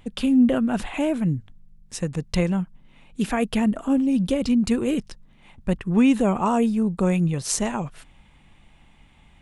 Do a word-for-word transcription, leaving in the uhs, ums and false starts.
"The kingdom of heaven," said the tailor, "if I can only get into it. But whither are you going yourself?"